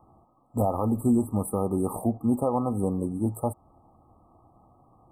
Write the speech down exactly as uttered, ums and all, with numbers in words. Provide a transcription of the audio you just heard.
در حالی که یک مصاحبه خوب میتواند زندگی کسی